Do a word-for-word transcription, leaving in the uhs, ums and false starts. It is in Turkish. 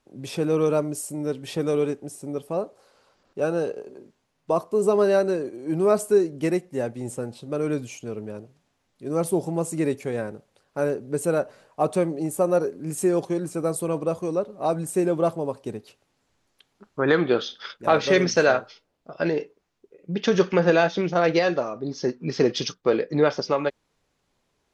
bir şeyler öğrenmişsindir, bir şeyler öğretmişsindir falan. Yani e, baktığın zaman yani üniversite gerekli ya bir insan için. Ben öyle düşünüyorum yani. Üniversite okunması gerekiyor yani. Hani mesela atıyorum insanlar liseyi okuyor, liseden sonra bırakıyorlar. Abi liseyle bırakmamak gerek. Öyle mi diyorsun? Abi Yani ben şey öyle mesela düşünüyorum. hani bir çocuk mesela şimdi sana geldi abi lise, liseli bir çocuk böyle üniversite sınavına